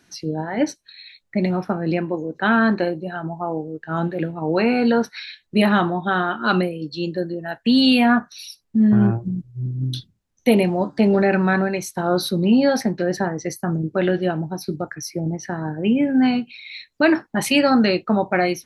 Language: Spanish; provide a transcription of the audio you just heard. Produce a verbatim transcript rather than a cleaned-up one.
ciudades. Tenemos familia en Bogotá, entonces viajamos a Bogotá donde los abuelos, viajamos a, a Medellín donde una tía. mm, Ah, tenemos, tengo un hermano en Estados Unidos, entonces a veces también pues los llevamos a sus vacaciones a Disney. Bueno, así donde como para